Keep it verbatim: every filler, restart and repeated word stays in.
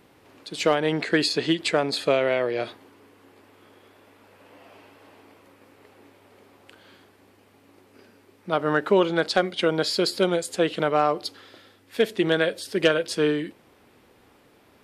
to try and increase the heat transfer area. Now I've been recording the temperature in this system. It's taken about fifty minutes to get it to